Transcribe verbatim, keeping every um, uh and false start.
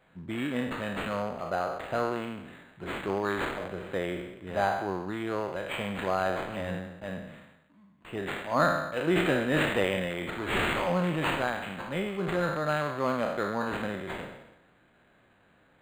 Be intentional about telling the stories of the faith yeah. that were real, that changed lives, and, and kids aren't, at least in this day and age, with so many distractions. Maybe when Jennifer and I were growing up, there weren't as many distractions.